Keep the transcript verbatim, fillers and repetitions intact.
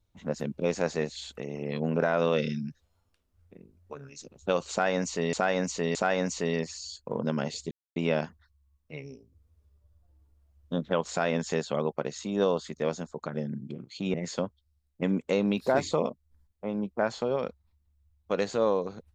las empresas es eh, un grado en, eh, bueno, dice, Health Sciences, Sciences, Sciences, o una maestría en, en Health Sciences o algo parecido, o si te vas a enfocar en biología, eso. En, en mi Sí, caso, en mi caso, por eso.